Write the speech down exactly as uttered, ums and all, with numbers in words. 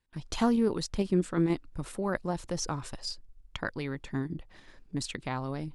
"I tell you it was taken from it before it left this office," tartly returned Mister Galloway.